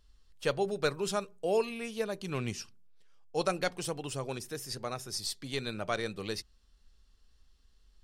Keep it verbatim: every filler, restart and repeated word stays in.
και από όπου περνούσαν όλοι για να κοινωνήσουν. Όταν κάποιος από τους αγωνιστές της Επανάστασης πήγαινε να πάρει εντολές